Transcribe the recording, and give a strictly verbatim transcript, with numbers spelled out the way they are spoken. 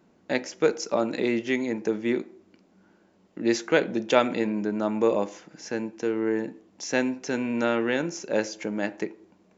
experts on ageing interviewed described the jump in the number of centenarians as dramatic